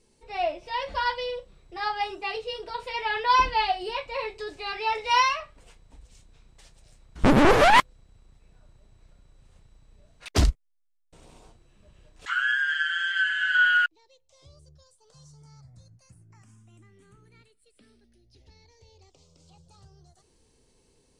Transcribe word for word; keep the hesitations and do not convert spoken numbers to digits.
Soy Javi noventa y cinco cero nueve y este es el tutorial de...